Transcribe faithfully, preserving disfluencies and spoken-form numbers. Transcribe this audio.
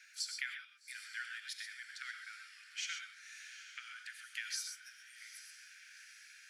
So Gal, you know, in their latest day, we've been talking about it on the show, uh, different guests that